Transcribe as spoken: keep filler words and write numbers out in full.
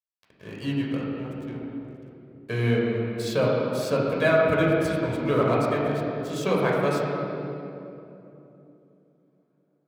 Øh, ikke hvad? Undskyld. Øhm, så så på der på det tidspunkt, så blev jeg ret skeptisk. Så så jeg faktisk først